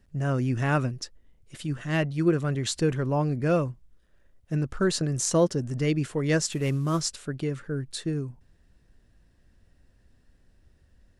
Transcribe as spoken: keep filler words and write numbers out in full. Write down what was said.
No, you haven't. If you had, you would have understood her long ago. And the person insulted the day before yesterday must forgive her too.